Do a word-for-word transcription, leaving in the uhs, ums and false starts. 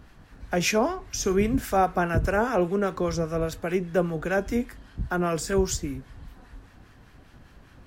Això sovint fa penetrar alguna cosa de l'esperit democràtic en el seu si.